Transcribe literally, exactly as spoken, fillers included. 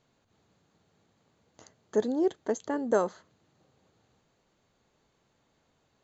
турнир по standoff